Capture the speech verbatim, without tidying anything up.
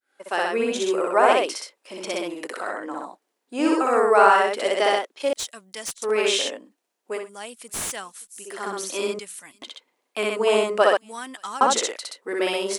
If I read you aright, continued the cardinal, you are arrived at that pitch of desperation when life itself becomes indifferent, and when but one object remains